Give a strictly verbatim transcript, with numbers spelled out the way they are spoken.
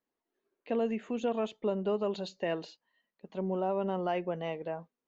Que la difusa resplendor dels estels, que tremolaven en l'aigua negra.